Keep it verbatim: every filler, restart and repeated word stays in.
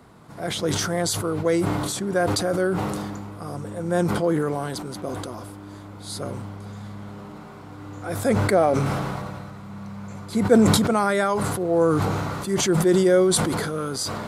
actually transfer weight to that tether, um, and then pull your linesman's belt off. So I think um, keep an, keep an eye out for future videos, because